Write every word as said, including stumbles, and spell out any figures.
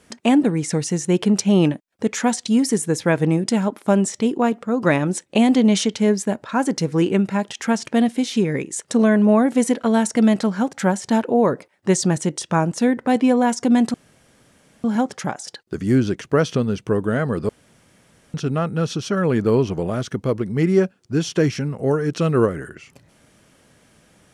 and the resources they contain. The Trust uses this revenue to help fund statewide programs and initiatives that positively impact Trust beneficiaries. To learn more, visit alaska mental health trust dot org. This message sponsored by the Alaska Mental Health Trust. The views expressed on this program are those and not necessarily those of Alaska Public Media, this station, or its underwriters.